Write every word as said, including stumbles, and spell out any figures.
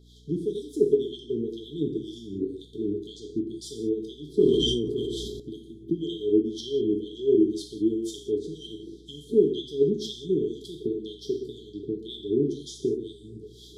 Differenze per il diametralmente visibile tra prima casa a cui pensare la tradizione sono che la cultura, la religione, i valori, le esperienze personali, in fondo traduciamo anche con cercare di comprendere un gesto